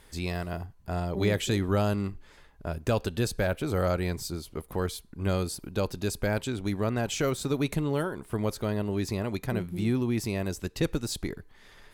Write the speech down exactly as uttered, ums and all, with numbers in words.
Louisiana. Uh, we actually run uh, Delta Dispatches. Our audience, is, of course, knows Delta Dispatches. We run that show so that we can learn from what's going on in Louisiana. We kind of mm-hmm. view Louisiana as the tip of the spear.